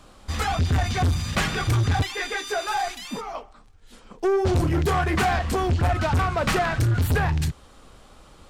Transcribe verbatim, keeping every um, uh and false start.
Ooh, you dirty rat bootlegger, I'm a jack. Snap.